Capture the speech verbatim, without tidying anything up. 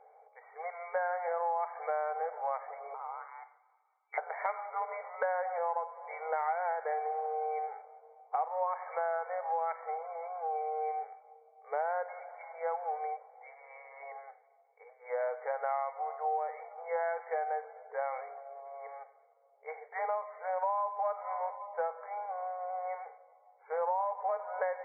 بسم الله الرحمن الرحيم الحمد لله رب العالمين الرحمن الرحيم مالك يوم الدين إياك نعبد وإياك نستعين اهدنا الصراط المستقيم صراط الذين